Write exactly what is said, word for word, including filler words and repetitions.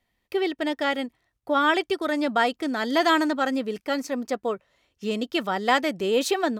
Bike വിൽപ്പനക്കാരൻ quality കുറഞ്ഞ bike നല്ലതാണെന്ന് പറഞ്ഞ് വിൽക്കാൻ ശ്രമിച്ചപ്പോൾ എനിക്ക് വല്ലാതെ ദേഷ്യം വന്നു.